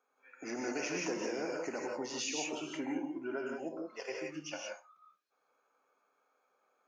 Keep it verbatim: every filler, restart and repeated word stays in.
Je me réjouis d'ailleurs que la proposition soit soutenue au-delà du groupe Les Républicains.